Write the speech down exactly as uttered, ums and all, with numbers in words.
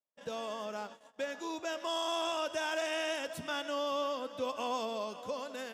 دارم، بگو به مادرت منو دعا کنه.